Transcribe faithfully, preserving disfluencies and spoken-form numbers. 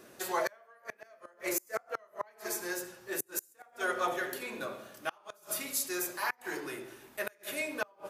forever and ever. A scepter of righteousness is the scepter of your kingdom. Now I must teach this accurately. In a kingdom,